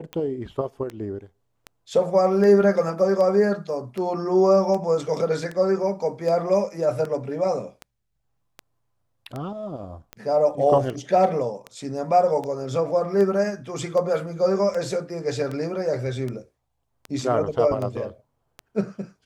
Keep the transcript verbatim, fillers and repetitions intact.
abierto y software libre. Software libre con el código abierto, tú luego puedes coger ese código, copiarlo y hacerlo privado. Ah. Claro, o ofuscarlo. El... Sin embargo, con el software libre, tú si copias mi código, eso tiene que ser libre y accesible. Y si claro, no, te o sea, para, to